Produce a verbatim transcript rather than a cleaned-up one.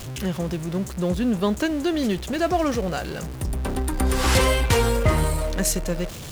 Et rendez-vous donc dans une vingtaine de minutes. Mais d'abord le journal. C'est avec